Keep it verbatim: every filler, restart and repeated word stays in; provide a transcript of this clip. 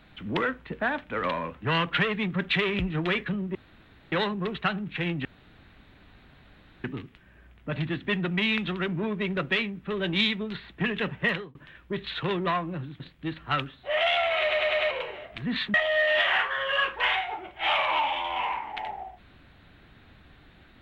It's worked after all. Your craving for change awakened the almost unchangeable. But it has been the means of removing the baneful and evil spirit of hell which so long has this house. Listen.